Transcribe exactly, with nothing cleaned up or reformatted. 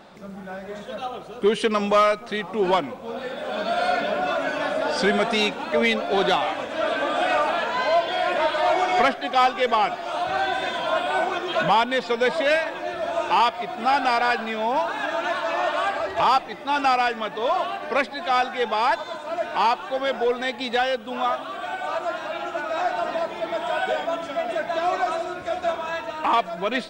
Question number three to one, Shrimati queen ओझा। प्रश्नकाल के बाद माननीय सदस्य, आप इतना नाराज नहीं हो, आप इतना नाराज मत हो। प्रश्नकाल के बाद आपको मैं बोलने की इजाजत दूंगा। आप वरिष्ठ